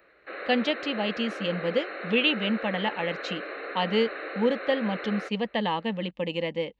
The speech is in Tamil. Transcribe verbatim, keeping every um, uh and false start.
கன்ஜக்டிவைட்டிஸ் என்பது விழி வெண்படல அழற்சி. அது உறுத்தல் மற்றும் சிவத்தலாக வெளிப்படுகிறது.